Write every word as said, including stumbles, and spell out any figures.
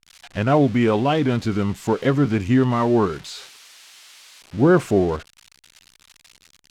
and I will be a light unto them forever that hear my words. Wherefore,